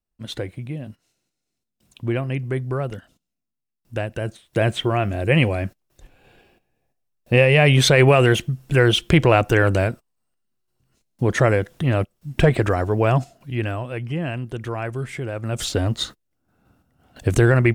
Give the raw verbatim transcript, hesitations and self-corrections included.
Mistake again. We don't need Big Brother. That that's that's where I'm at. Anyway. Yeah, yeah. You say, well, there's there's people out there that will try to, you know, take a driver. Well, you know, again, the driver should have enough sense. If they're going to be